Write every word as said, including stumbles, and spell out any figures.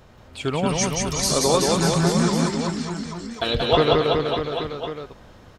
Tu es long, à droite, à droite, à droite.